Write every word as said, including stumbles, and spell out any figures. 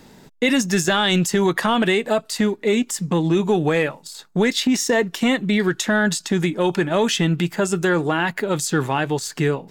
It is designed to accommodate up to eight beluga whales, which he said can't be returned to the open ocean because of their lack of survival skills.